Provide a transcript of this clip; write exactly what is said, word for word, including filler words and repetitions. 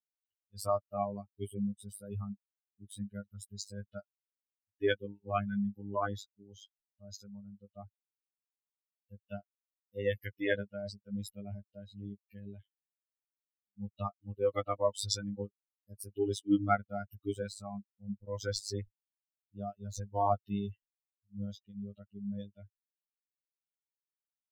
Ja saattaa olla kysymyksessä ihan yksinkertaisesti se, että tietynlainen niin kuin laiskuus tai semmoinen, tota, että ei ehkä tiedetä edes, että mistä lähdettäisiin liikkeelle. Mutta, mutta joka tapauksessa se, niin kuin, että se tulisi ymmärtää, että kyseessä on, on prosessi ja, ja se vaatii myöskin jotakin meiltä.